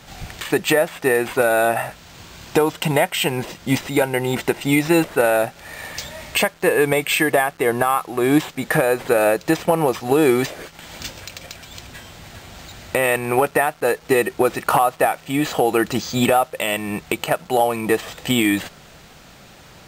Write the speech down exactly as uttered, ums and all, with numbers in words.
suggest is uh, those connections you see underneath the fuses, uh, check to make sure that they're not loose, because uh, this one was loose, and what that did was it caused that fuse holder to heat up and it kept blowing this fuse.